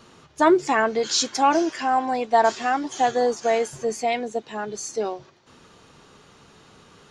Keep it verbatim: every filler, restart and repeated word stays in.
Dumbfounded, she told him calmly that a pound of feathers weighs the same as a pound of steel.